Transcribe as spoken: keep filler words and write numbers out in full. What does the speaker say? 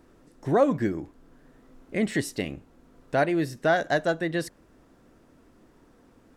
Grogu. Interesting. Thought he was... Thought, I thought they just...